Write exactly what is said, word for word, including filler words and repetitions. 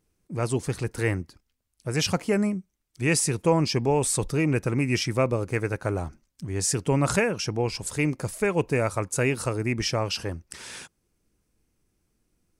ואז הוא הופך לטרנד. אז יש חקיינים, ויש סרטון שבו סותרים לתלמיד ישיבה ברכבת הקלה. ויש סרטון אחר שבו שופכים קפה רותח על צעיר חרדי בשער שכם.